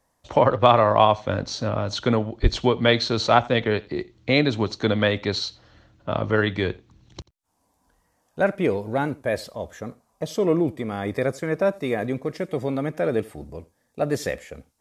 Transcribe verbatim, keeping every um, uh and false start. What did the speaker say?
part about our offense. Uh, it's gonna, it's what makes us, I think, it, and is what's going to make us uh, very good. L'R P O, Run Pass Option, è solo l'ultima iterazione tattica di un concetto fondamentale del football, la deception.